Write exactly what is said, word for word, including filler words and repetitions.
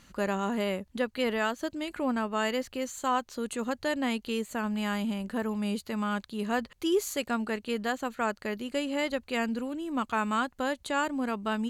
कर रहा है, जबकि रियासत में कोरोना वायरस के सात सौ चौहत्तर नए केस सामने आए हैं। घरों में इज्तिमात की हद तीस से कम करके दस अफराद कर दी गई है, जबकि अंदरूनी मकामात पर चार मुरब्बा मील